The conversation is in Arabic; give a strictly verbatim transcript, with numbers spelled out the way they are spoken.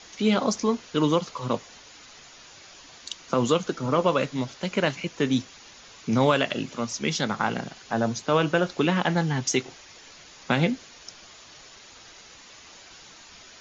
فيها اصلا غير وزاره الكهرباء. فوزاره الكهرباء بقت محتكره الحته دي، ان هو لا الترانسميشن على على مستوى البلد كلها انا اللي همسكه، فاهم؟